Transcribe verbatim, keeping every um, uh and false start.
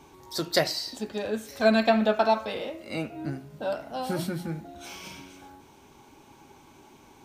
Sukses. Sukses, karena kamu dapat H P. Mm. Uh, uh.